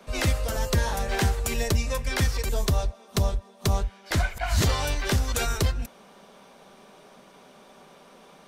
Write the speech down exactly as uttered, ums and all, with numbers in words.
Directo a la cara y le digo que me siento hot, hot, hot. Soy dura.